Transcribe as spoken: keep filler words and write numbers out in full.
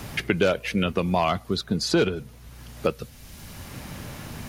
production of the mark was considered, but the